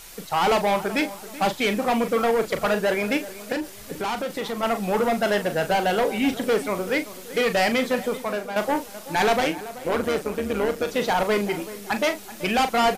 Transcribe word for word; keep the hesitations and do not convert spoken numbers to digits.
చాలా బాగుంటుంది. ఫస్ట్ ఎందుకు అమ్ముతుండవో చెప్పడం జరిగింది. ప్లాట్ వచ్చేసి మనకు మూడు వందల రెండు గజాలలో ఈస్ట్ ఫేస్ ఉంటుంది. దీని డైమెన్షన్ చూసుకుంటే మనకు నలభై రోడ్ ఫేస్ ఉంటుంది. లోతు వచ్చేసి అరవై ఎనిమిది అంటే విల్లా ప్రాజెక్ట్